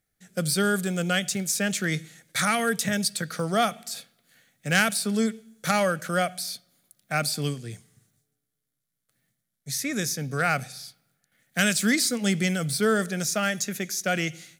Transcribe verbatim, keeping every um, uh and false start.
observed in the nineteenth century, power tends to corrupt, and absolute power corrupts absolutely. We see this in Barabbas, and it's recently been observed in a scientific study